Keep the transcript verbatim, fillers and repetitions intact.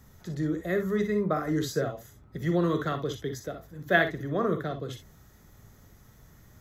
to do everything by yourself if you want to accomplish big stuff. In fact, if you want to accomplish